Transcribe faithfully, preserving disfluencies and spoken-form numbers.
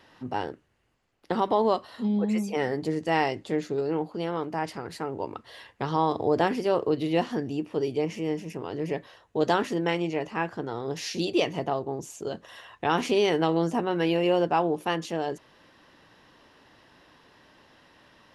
班。然后包括我之嗯前就是在就是属于那种互联网大厂上过嘛，然后我当时就我就觉得很离谱的一件事情是什么？就是我当时的 manager 他可能十一点才到公司，然后十一点到公司，他慢慢悠悠的把午饭吃了。